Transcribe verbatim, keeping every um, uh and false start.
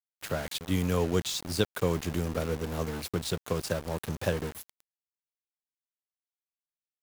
tracks? Do you know which zip codes are doing better than others? Which zip codes have more competitive